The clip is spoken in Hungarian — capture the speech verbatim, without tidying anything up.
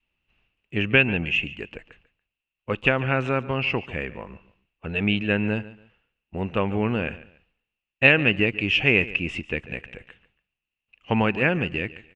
És bennem is higgyetek. Atyám házában sok hely van. Ha nem így lenne, mondtam volna-e? Elmegyek és helyet készítek nektek. Ha majd elmegyek,